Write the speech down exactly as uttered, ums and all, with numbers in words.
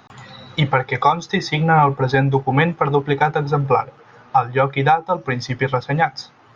I perquè consti signa en el present document per duplicat exemplar, el lloc i data al principi ressenyats.